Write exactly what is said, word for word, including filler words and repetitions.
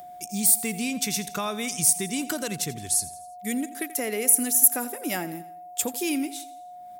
İstediğin çeşit kahveyi istediğin kadar içebilirsin. Günlük kırk T L'ye sınırsız kahve mi yani? Çok iyiymiş.